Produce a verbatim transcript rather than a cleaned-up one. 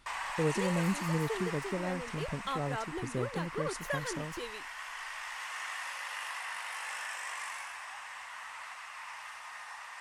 There was a remaining military regularity and punctuality preserved in the Grosset household.